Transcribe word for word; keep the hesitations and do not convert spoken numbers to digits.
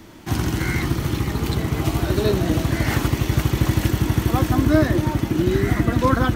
समझे अपने बोर्ड